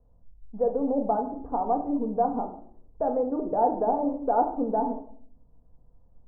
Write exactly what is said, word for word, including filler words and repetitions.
ਜਦੋਂ ਮੈਂ ਬੰਦ ਥਾਵਾਂ 'ਤੇ ਹੁੰਦਾ ਹਾਂ ਤਾਂ ਮੈਨੂੰ ਡਰ ਦਾ ਅਹਿਸਾਸ ਹੁੰਦਾ ਹੈ।